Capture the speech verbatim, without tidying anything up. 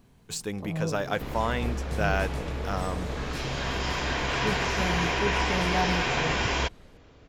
interesting because I, I find that um,